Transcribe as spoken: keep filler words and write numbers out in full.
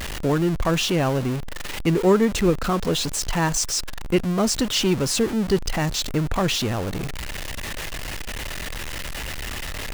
born in partiality. In order to accomplish its tasks, it must achieve a certain detached impartiality.